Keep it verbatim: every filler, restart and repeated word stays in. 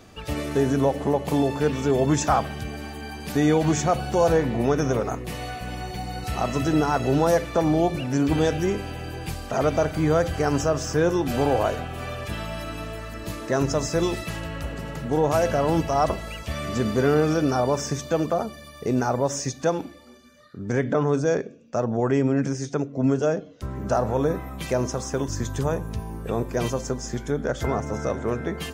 এই যে লক্ষ লক্ষ লোকের যে অভিশাপ, এই অভিশাপ তো আর ঘুমাইতে দেবে না। আর যদি না ঘুমায় একটা লোক দীর্ঘমেয়াদী, তাহলে তার কি হয়, ক্যান্সার সেল বড় হয়। ক্যান্সার সেল বড় হয় কারণ তার যে ব্রেনের যে নার্ভাস সিস্টেমটা, এই নার্ভাস সিস্টেম ব্রেকডাউন হয়ে যায়, তার বডি ইমিউনিটি সিস্টেম কমে যায়, যার ফলে ক্যান্সার সেল সৃষ্টি হয় এবং ক্যান্সার সেল সৃষ্টি হতে একসময় আস্তে আস্তে আলটিমেটলি